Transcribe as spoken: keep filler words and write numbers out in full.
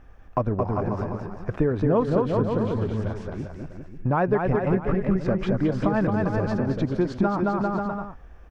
Otherwise, if there is no such source of necessity, neither can any preconception be a sign of necessity which exists not.